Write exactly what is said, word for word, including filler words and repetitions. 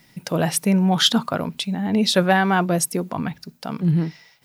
ezt én most akarom csinálni, és a Velmában ezt jobban meg tudtam uh-huh.